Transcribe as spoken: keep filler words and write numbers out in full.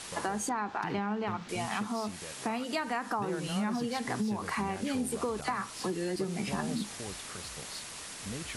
打到下巴，两两边，然后反正一定要给它搞匀，然后一定要给它抹开，面积够大，我觉得就没啥问题。